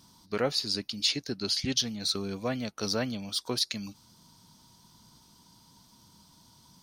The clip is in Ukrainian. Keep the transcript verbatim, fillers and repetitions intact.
збирався закінчити дослідження завоювання Казані московськими